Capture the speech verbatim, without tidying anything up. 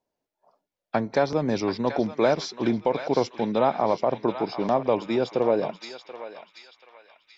En cas de mesos no complerts, l'import correspondrà a la part proporcional dels dies treballats.